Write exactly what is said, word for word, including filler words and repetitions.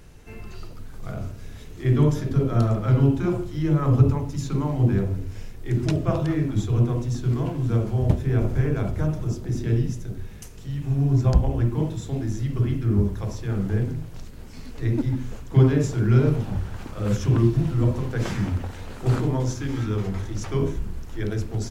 Voilà. Et donc c'est un, un auteur qui a un retentissement moderne. Et pour parler de ce retentissement, nous avons fait appel à quatre spécialistes qui, vous vous en rendrez compte, sont des hybrides Lovecraftiens eux-mêmes et qui connaissent l'œuvre euh, sur le bout de leur tentacule. Pour commencer, nous avons Christophe, qui est responsable